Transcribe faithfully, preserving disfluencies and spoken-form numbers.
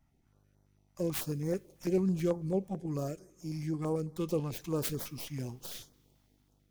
El Senet era un joc molt popular i hi jugaven totes les classes socials.